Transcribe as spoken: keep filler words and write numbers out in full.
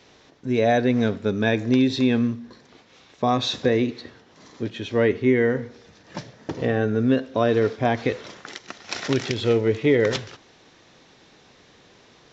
the adding of the magnesium phosphate, which is right here, and the mint lighter packet, which is over here.